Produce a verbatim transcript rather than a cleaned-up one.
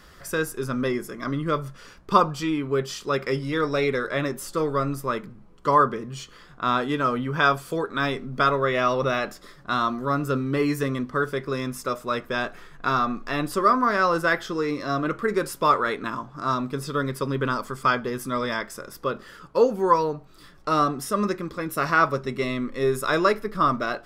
access is amazing. I mean, you have P U B G, which like a year later, and it still runs like garbage. Uh, you know, you have Fortnite Battle Royale that um, runs amazing and perfectly and stuff like that. Um, and so Realm Royale is actually um, in a pretty good spot right now, um, considering it's only been out for five days in early access. But overall, um, some of the complaints I have with the game is I like the combat.